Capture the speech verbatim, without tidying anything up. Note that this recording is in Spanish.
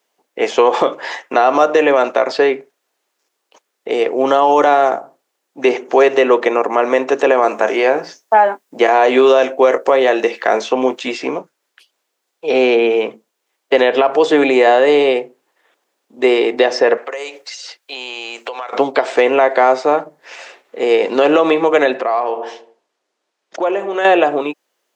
Eso, nada más de levantarse eh, una hora después de lo que normalmente te levantarías, claro, ya ayuda al cuerpo y al descanso muchísimo. Eh, tener la posibilidad de, de, de hacer breaks y tomarte un café en la casa eh, no es lo mismo que en el trabajo. ¿Cuál es una de las únicas